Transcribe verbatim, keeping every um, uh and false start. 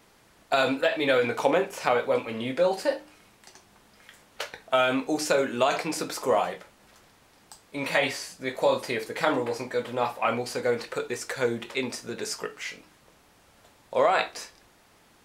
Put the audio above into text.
Um, let me know in the comments how it went when you built it. Um, also, like and subscribe. In case the quality of the camera wasn't good enough, I'm also going to put this code into the description. Alright.